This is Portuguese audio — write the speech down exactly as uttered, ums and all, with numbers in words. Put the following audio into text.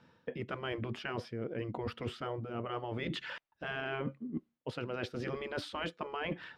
e também do Chelsea em construção de Abramovich, uh, ou seja, mas estas eliminações também